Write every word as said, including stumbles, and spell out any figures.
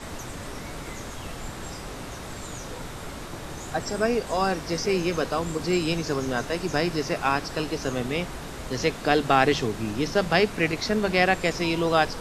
अच्छा भाई, और जैसे ये बताओ, मुझे ये नहीं समझ में आता है कि भाई जैसे आजकल के समय में जैसे कल बारिश होगी, ये सब भाई प्रिडिक्शन वगैरह कैसे ये लोग आज